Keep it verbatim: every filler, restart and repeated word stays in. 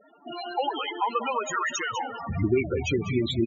Only on the Military Channel. Kuwait by Champions